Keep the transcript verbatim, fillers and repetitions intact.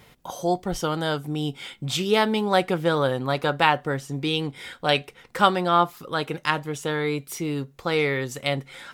whole persona of me GMing like a villain, like a bad person, being like coming off like an adversary to players. And